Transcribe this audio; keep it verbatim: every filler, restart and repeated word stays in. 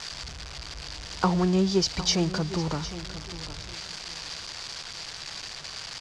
а у меня есть печенька дура